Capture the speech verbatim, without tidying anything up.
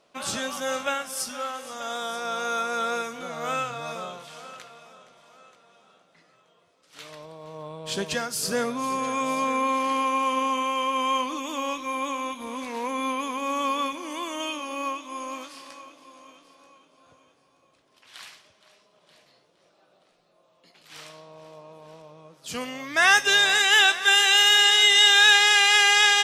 شکسته چون مده